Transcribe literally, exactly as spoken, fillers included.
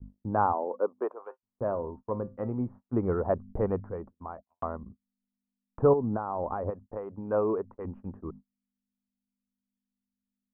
Now a bit of a shell from an enemy slinger had penetrated my arm. Till now I had paid no attention to it.